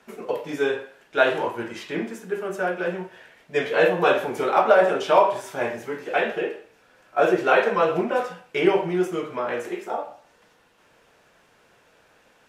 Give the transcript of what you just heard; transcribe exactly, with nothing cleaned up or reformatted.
ob diese Gleichung auch wirklich stimmt, diese Differentialgleichung, indem ich einfach mal die Funktion ableite und schaue, ob dieses Verhältnis wirklich eintritt. Also ich leite mal hundert e hoch minus null Komma eins x ab.